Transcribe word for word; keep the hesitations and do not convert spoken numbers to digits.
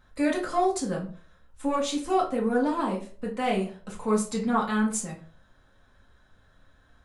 Gerda called to them, for she thought they were alive, but they, of course, did not answer.